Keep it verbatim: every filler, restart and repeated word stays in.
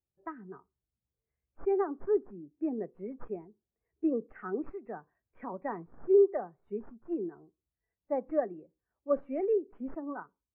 大脑，先让自己变得值钱，并尝试着挑战新的学习技能。在这里，我学历提升了，